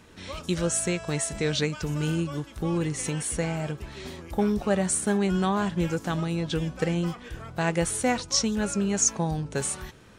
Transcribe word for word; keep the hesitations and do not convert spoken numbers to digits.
E você, com esse teu jeito meigo, puro e sincero, com um coração enorme do tamanho de um trem, paga certinho as minhas contas.